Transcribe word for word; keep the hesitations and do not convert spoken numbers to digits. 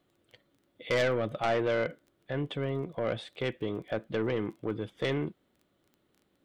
Air was either entering or escaping at the rim with a thin